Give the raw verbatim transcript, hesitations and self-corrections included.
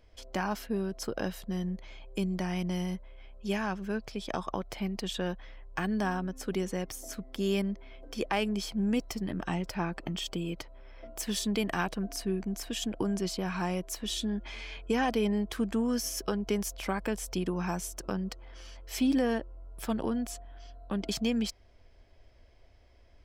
dich dafür zu öffnen, in deine, ja, wirklich auch authentische Annahme zu dir selbst zu gehen, die eigentlich mitten im Alltag entsteht. Zwischen den Atemzügen, zwischen Unsicherheit, zwischen ja den To-Dos und den Struggles, die du hast. Und viele von uns, und ich nehme mich